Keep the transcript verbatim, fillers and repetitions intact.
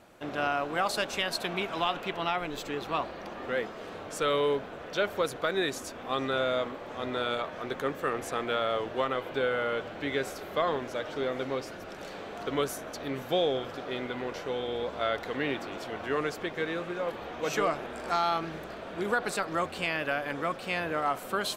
And uh, we also had a chance to meet a lot of people in our industry as well. Great. So Jeff was a panelist on uh, on uh, on the conference, and uh, one of the biggest funds, actually, and the most the most involved in the Montreal uh, community. So do you want to speak a little bit of what? Sure. Um, we represent Row Canada, and Row Canada, our first